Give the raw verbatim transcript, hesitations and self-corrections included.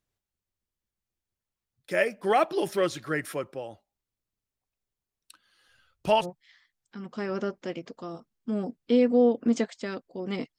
Okay? Garoppolo throws a great football. Paul あの会話だったりとか、もう英語めちゃくちゃこうね、